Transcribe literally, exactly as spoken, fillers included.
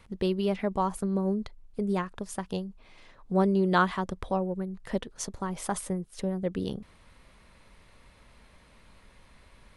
the baby at her bosom moaned in the act of sucking. One knew not how the poor woman could supply sustenance to another being.